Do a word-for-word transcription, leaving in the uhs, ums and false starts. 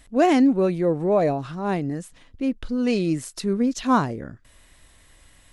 When will your Royal Highness be pleased to retire?